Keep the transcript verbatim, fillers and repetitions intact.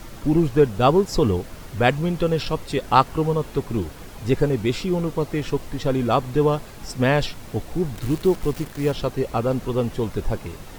পুরুষদের ডাবলস হল ব্যাডমিন্টনের সবচেয়ে আক্রমণাত্মক রূপ, যেখানে বেশি অনুপাতে শক্তিশালী লাফ দেওয়া, স্ম্যাশ ও খুব দ্রুত প্রতিক্রিয়ার সাথে আদান প্রদান চলতে থাকে।